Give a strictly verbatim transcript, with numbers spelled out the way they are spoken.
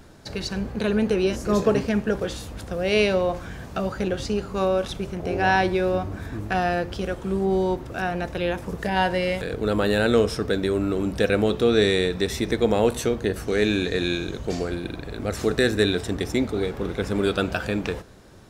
Que están realmente bien, como sí, por sí. ejemplo pues Zoé o Auge los Hijos, Vicente Gallo, uh, Quiero Club, uh, Natalia Lafourcade. Una mañana nos sorprendió un, un terremoto de, de siete coma ocho, que fue el, el, como el, el más fuerte desde el ochenta y cinco, que por desgracia murió tanta gente.